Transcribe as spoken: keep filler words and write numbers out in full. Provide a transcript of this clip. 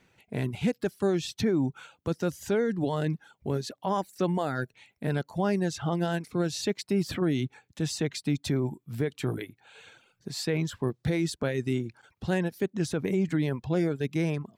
and hit the first two, but the third one was off the mark, and Aquinas hung on for a sixty-three to sixty-two victory. The Saints were paced by the Planet Fitness of Adrian player of the game,